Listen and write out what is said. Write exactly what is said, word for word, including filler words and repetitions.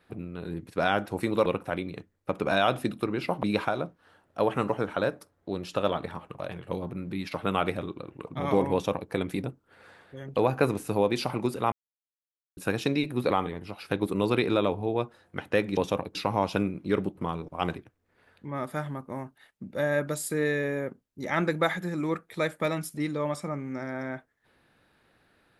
بن- بتبقى قاعد، هو في مدرج تعليمي يعني، فبتبقى قاعد في دكتور بيشرح، بيجي حاله او احنا نروح للحالات ونشتغل عليها احنا بقى، يعني اللي هو بن- بيشرح لنا عليها ال- اه الموضوع اللي هو اه شرح اتكلم فيه ده، فهمت. وهكذا. بس هو بيشرح الجزء العام. السكاشن دي الجزء العملي، يعني ما بيشرحش فيها الجزء النظري الا لو هو محتاج هو شرح يشرحه عشان يربط مع العملي يعني. ما فاهمك اه. آه، بس آه، عندك بقى حته الورك لايف بالانس دي اللي هو مثلا